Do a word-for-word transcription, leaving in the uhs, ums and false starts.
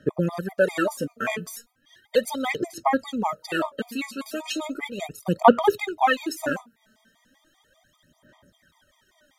doing everybody else in drinks. It's a nightly sparkling mocktail infused with social ingredients like uplifting guayusa.